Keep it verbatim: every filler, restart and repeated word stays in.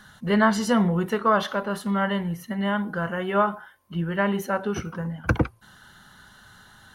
Dena hasi zen mugitzeko askatasunaren izenean garraioa liberalizatu zutenean.